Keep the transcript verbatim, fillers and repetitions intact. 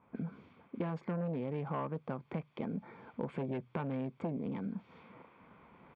Jag slår mig ner i havet av tecken och fördjupar mig i tidningen.